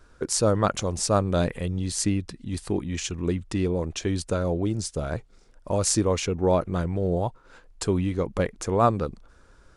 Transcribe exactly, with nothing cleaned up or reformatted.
so much on Sunday and you said you thought you should leave deal on Tuesday or Wednesday, I said I should write no more till you got back to London.